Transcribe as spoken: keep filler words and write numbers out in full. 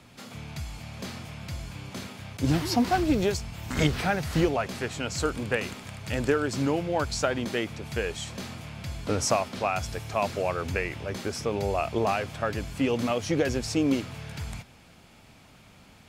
You know, sometimes you just, you kind of feel like fishing a certain bait, and there is no more exciting bait to fish than a soft plastic topwater bait, like this little uh, live target field mouse. You guys have seen me